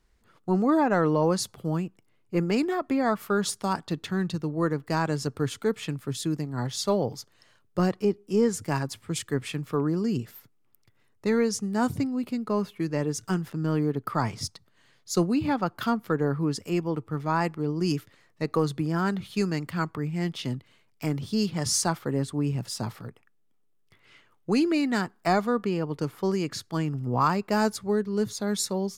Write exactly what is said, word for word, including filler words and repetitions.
When we're at our lowest point, it may not be our first thought to turn to the Word of God as a prescription for soothing our souls, but it is God's prescription for relief. There is nothing we can go through that is unfamiliar to Christ. So we have a comforter who is able to provide relief that goes beyond human comprehension, and he has suffered as we have suffered. We may not ever be able to fully explain why God's Word lifts our souls